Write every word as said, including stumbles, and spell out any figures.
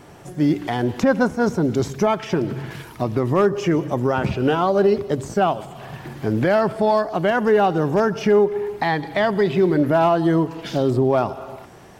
The antithesis and destruction of the virtue of rationality itself, and therefore of every other virtue and every human value as well.